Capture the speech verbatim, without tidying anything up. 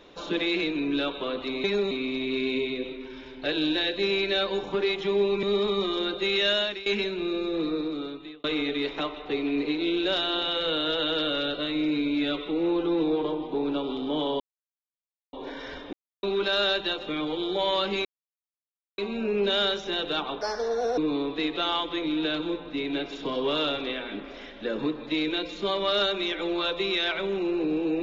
الذين أخرجوا من ديارهم بغير حق إلا أن يقولوا ربنا الله ولولا دفع الله الناس بعضهم ببعض لهدمت صوامع لهدمت صوامع وبيع